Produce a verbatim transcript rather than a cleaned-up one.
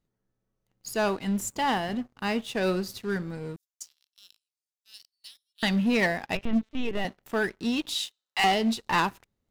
So instead, I chose to remove T E. I'm here, I can see that for each edge after